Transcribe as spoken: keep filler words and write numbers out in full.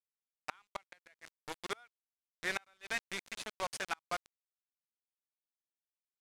নাম্বারটা দেখেন বগুড়ার জেনারেল নেবেন ডিসিশন বক্সে নাম্বার